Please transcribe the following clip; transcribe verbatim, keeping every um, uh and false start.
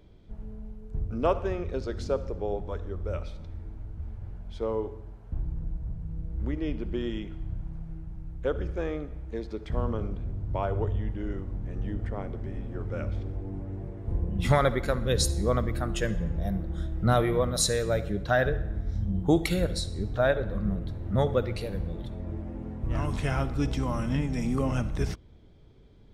Nothing is acceptable but your best. So we need to be, everything is determined by what you do and you trying to be your best. You want to become best, you want to become champion, and now you want to say like you're tired. Who cares? You're tired or not? Nobody cares about you. I don't care how good you are in anything, you don't have this.